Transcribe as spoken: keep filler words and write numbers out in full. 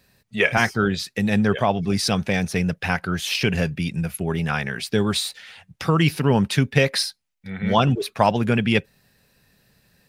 Yes. Packers, and then there are yeah. probably some fans saying the Packers should have beaten the forty-niners. There was Purdy threw them two picks. Mm-hmm. One was probably going to be a